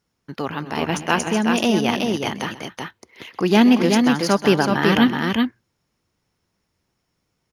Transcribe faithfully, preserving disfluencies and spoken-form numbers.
Turhanpäiväistä asiaa me ei jännitetä. Kun jännitystä on sopiva määrä,